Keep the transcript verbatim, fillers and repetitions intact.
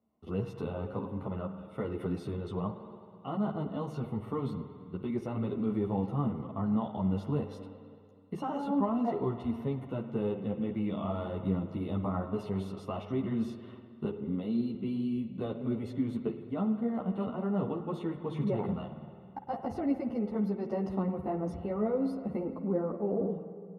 list, uh, a couple of them coming up fairly, fairly soon as well. Anna and Elsa from Frozen, the biggest animated movie of all time, are not on this list. Is that a surprise, or do you think that the that maybe uh, you know the Empire listeners slash readers that maybe that movie skews a bit younger? I don't I don't know. What, what's your what's your yeah. take on that? I, I certainly think in terms of identifying with them as heroes, I think we're all